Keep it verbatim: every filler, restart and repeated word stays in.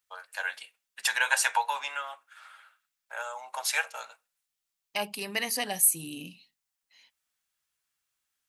Karol G. De hecho, creo que hace poco vino a un concierto acá. Aquí en Venezuela sí.